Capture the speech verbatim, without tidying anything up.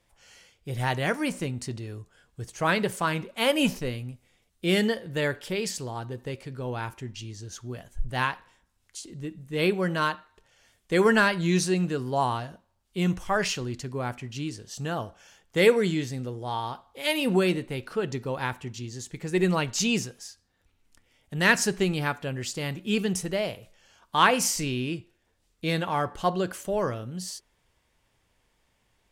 It had everything to do with trying to find anything in their case law that they could go after Jesus with. That they were not, they were not using the law impartially to go after Jesus. No, they were using the law any way that they could to go after Jesus because they didn't like Jesus. And that's the thing you have to understand even today. I see in our public forums